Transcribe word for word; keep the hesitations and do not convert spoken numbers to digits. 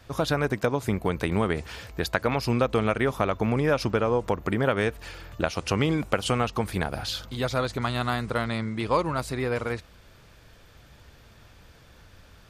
Rioja se han detectado cincuenta y nueve. Destacamos un dato: en La Rioja la comunidad ha superado por primera vez las ocho mil personas confinadas. Y ya sabes que mañana entran en vigor una serie de restricciones